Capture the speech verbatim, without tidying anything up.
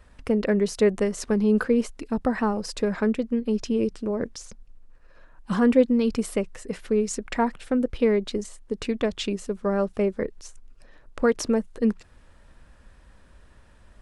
Kent understood this when he increased the upper house to one hundred eighty-eight lords. one hundred eighty-six if we subtract from the peerages the two duchies of royal favourites, Portsmouth and